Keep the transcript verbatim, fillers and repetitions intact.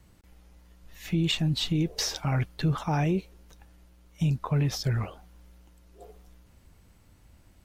Fish and chips are too high in cholesterol.